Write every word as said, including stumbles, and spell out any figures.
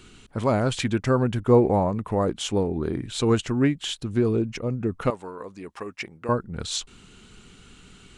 At last he determined to go on quite slowly, so as to reach the village under cover of the approaching darkness.